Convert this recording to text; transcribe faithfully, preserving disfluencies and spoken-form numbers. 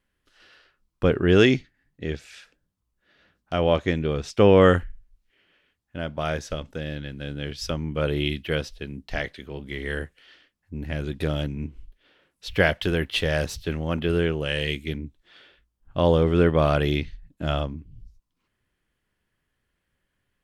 But really, if I walk into a store and I buy something and then there's somebody dressed in tactical gear and has a gun strapped to their chest and one to their leg and all over their body, um,